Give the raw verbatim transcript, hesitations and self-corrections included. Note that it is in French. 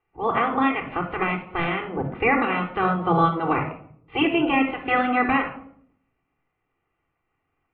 We'll outline a customized plan with clear milestones along the way. See if you can get to feeling your best.